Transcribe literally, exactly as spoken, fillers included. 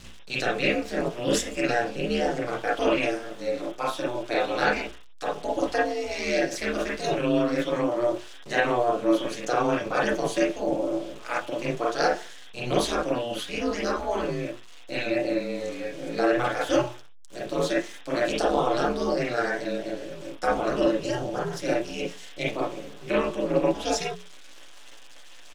Y también se nos produce que las líneas demarcatorias de los pasos peatonales tampoco están eh, siendo efectivos. Eso lo, lo, ya lo, lo solicitamos en varios consejos harto tiempo atrás y no se ha producido, digamos, el, el, el, la demarcación. Entonces, porque aquí estamos hablando de la, el, el, estamos hablando de vidas humanas, y aquí en, yo lo, lo propuse así.